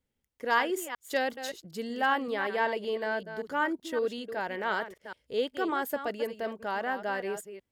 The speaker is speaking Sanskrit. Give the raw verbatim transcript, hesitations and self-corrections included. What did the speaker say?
क्राइस्टचर्च जिल्लान्यायालयेन दुकान चोरी कारणात् एकमासपर्यन्तं कारागारे